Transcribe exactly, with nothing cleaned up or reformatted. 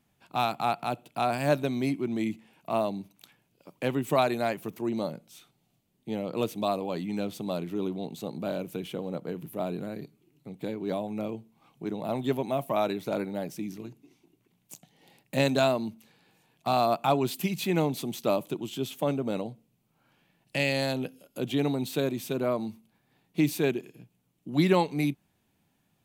I, I, I had them meet with me um, every Friday night for three months. You know, listen, by the way, you know somebody's really wanting something bad if they're showing up every Friday night. Okay, we all know. We don't. I don't give up my Friday or Saturday nights easily. And um, uh, I was teaching on some stuff that was just fundamental. And a gentleman said, he said, um, he said, we don't need